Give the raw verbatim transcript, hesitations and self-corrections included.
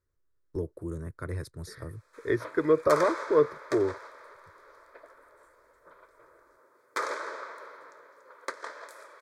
Loucura, né? Cara irresponsável. Esse caminhão tava a quanto, pô?